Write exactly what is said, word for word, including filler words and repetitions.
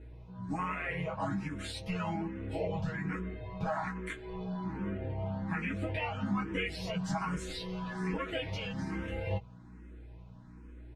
Why are you still holding back? Have you forgotten what they said to us? What they did?